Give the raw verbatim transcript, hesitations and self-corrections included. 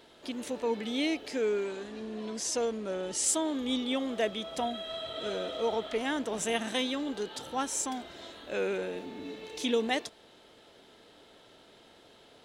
Il ne faut pas oublier que nous sommes cent millions d'habitants euh, européens dans un rayon de trois cents euh, kilomètres.